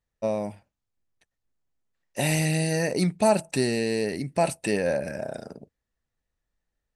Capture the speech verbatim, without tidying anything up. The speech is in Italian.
Eh, in parte, in parte